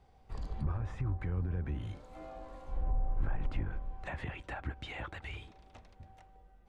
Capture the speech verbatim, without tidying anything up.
Brassée au cœur de l'abbaye. Val-Dieu, la véritable pierre d'abbaye.